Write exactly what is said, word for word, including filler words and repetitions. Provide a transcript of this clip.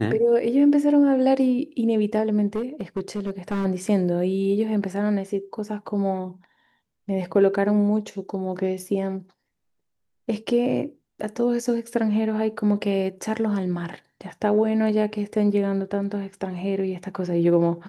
¿Eh? Pero ellos empezaron a hablar y inevitablemente escuché lo que estaban diciendo y ellos empezaron a decir cosas como, me descolocaron mucho, como que decían, es que a todos esos extranjeros hay como que echarlos al mar. Ya está bueno ya que estén llegando tantos extranjeros y estas cosas. Y yo como,